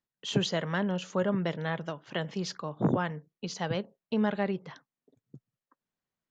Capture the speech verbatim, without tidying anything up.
Sus hermanos fueron Bernardo, Francisco, Juan, Isabel y Margarita.